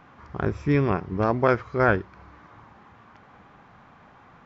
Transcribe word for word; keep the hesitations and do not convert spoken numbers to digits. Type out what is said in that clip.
афина добавь хай